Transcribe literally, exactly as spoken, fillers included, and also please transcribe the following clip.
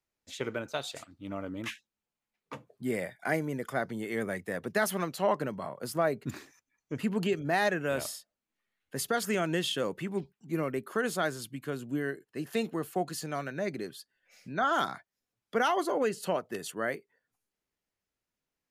should have been a touchdown. You know what I mean? Yeah, I ain't mean to clap in your ear like that, but that's what I'm talking about. It's like people get mad at us, yeah. especially on this show. People, you know, they criticize us because we're they think we're focusing on the negatives. Nah, but I was always taught this, right?